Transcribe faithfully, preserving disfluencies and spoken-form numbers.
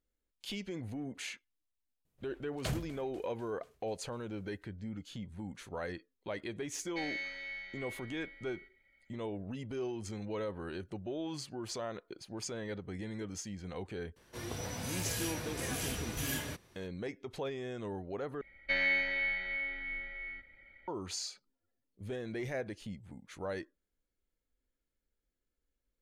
keeping Vooch, there there was really no other alternative they could do to keep Vooch, right? Like, if they still, you know, forget that, you know, rebuilds and whatever. If the Bulls were sign were saying at the beginning of the season, okay, we still think we can compete and make the play-in or whatever, worse, then they had to keep Vooch, right?